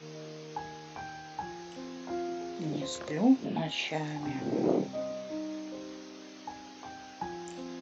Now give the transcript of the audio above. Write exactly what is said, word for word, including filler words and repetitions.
Не сплю ночами.